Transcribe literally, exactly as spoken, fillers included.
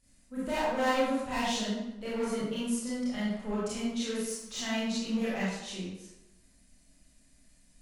With that wave of passion, there was an instant and portentous change in their attitudes.